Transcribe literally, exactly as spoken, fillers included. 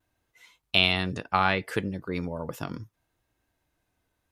And I couldn't agree more with him.